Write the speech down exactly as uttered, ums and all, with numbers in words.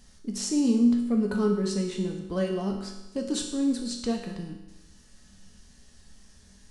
It seemed, from the conversation of the Blaylocks, that the Springs was decadent.